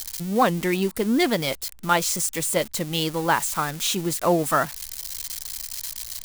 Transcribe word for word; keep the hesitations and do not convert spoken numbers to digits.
"Wonder you can live in it," my sister said to me the last time she was over.